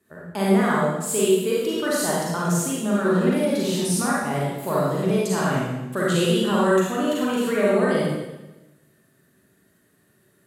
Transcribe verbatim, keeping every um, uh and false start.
And now, save fifty percent on the Sleep Number Limited Edition Smart Bed for a limited time. For J D Power twenty twenty-three awarded